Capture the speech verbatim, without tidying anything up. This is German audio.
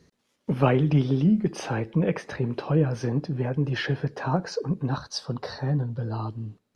Weil die Liegezeiten extrem teuer sind, werden die Schiffe tags und nachts von Kränen beladen.